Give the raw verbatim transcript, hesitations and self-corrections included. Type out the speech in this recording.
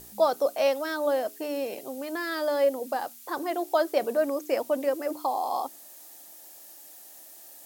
โกรธตัวเองมากเลยอะพี่หนูไม่น่าเลยหนูแบบทำให้ทุกคนเสียไปด้วยหนูเสียคนเดียวไม่พอ